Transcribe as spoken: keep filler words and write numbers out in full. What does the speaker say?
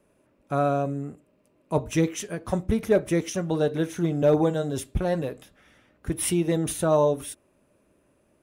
um, objection, completely objectionable that literally no one on this planet could see themselves